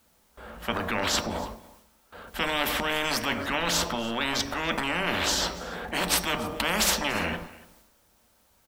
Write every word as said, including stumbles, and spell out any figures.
for the gospel. For my friends, the gospel is good news. It's the best news.